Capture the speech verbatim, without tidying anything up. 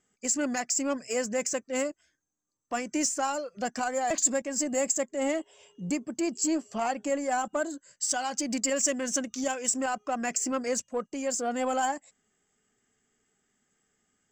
इसमें maximum age देख सकते हैं पैंतीस साल रखा गया। नेक्स्ट वैकेंसी देख सकते हैं डिप्टी चीफ फायर के लिए, यहाँ पर सारा चीज डिटेल से मेंशन किया। इसमें आपका मैक्सिमम एज चालीस इयर्स रहने वाला है।